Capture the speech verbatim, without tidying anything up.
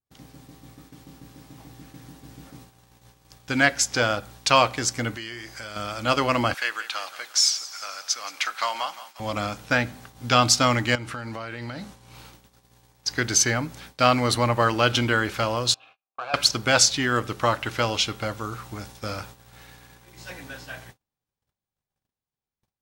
The next uh, talk is going to be uh, another one of my favorite topics. Uh, it's on trachoma. I want to thank Don Stone again for inviting me. It's good to see him. Don was one of our legendary fellows. Perhaps the best year of the Proctor Fellowship ever with... Uh, Second best actor.